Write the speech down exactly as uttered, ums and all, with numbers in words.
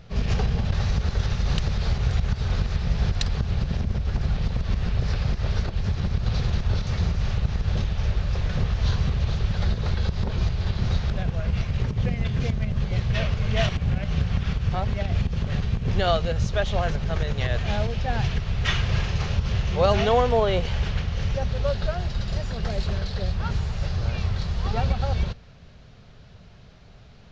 No, the special hasn't come in yet. Uh, what time? Well, okay. Normally... You have to look first? That's okay, sir. You have a hustle.